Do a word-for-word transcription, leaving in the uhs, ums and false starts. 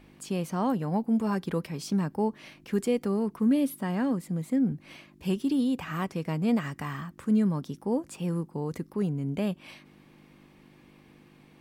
지에서 영어 공부하기로 결심하고 교재도 구매했어요. 웃음 웃음. 백 일이 다 돼가는 아가 분유 먹이고 재우고 듣고 있는데